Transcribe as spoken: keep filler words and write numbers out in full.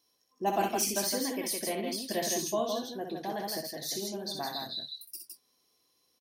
La participació en aquests premis pressuposa la total acceptació de les bases.